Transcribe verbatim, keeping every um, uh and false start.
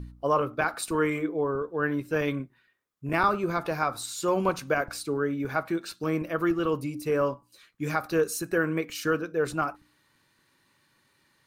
a lot of backstory or or anything. Now you have to have so much backstory. You have to explain every little detail. You have to sit there and make sure that there's not